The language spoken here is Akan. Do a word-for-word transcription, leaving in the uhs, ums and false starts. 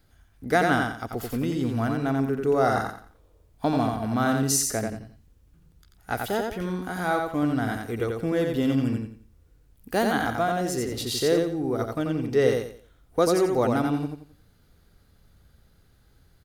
Ghana apofoni yi hwan nam dodo a ɔma ɔman no sika no. Afiapem aha kron na edokun ebien mu. Ghana aban ze hyehyɛ gu akwan mu de wɔzoro bɔ nam